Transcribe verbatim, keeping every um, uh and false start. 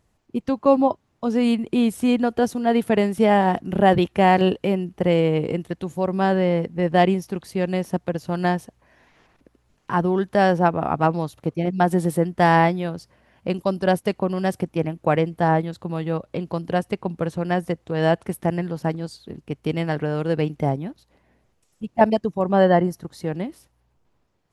¿Y tú cómo, o sea, y, y sí notas una diferencia radical entre, entre tu forma de, de dar instrucciones a personas adultas, a- a- vamos, que tienen más de sesenta años, en contraste con unas que tienen cuarenta años como yo, en contraste con personas de tu edad que están en los años eh, que tienen alrededor de veinte años? ¿Y cambia tu forma de dar instrucciones?